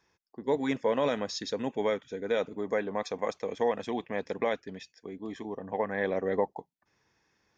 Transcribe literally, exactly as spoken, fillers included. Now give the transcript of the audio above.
Kui kogu info on olemas, siis saab nupuvajutusega teada, kui palju maksab vastavas hoones ruutmeeter plaatimist või kui suur on hoone eelarve kokku.